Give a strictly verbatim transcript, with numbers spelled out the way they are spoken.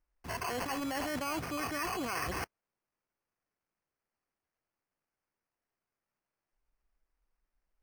That's how you measure dogs who are drafting eyes.